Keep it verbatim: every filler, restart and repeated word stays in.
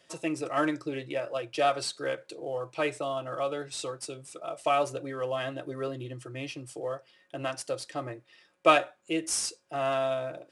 of things that aren't included yet, like JavaScript or Python or other sorts of uh, files that we rely on that we really need information for, and that stuff's coming. But it's uh,